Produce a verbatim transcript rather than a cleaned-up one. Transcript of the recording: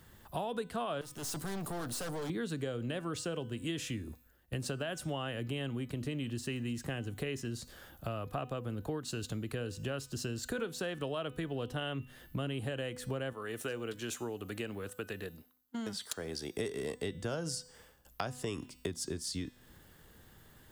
All because the Supreme Court several years ago never settled the issue. And so that's why, again, we continue to see these kinds of cases uh, pop up in the court system, because justices could have saved a lot of people a time, money, headaches, whatever, if they would have just ruled to begin with, but they didn't. It's crazy. It, it, it does, I think it's, it's, you,